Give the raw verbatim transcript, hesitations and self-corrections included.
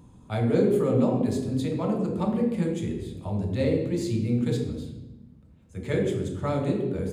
I rode for a long distance in one of the public coaches on the day preceding Christmas. The coach was crowded both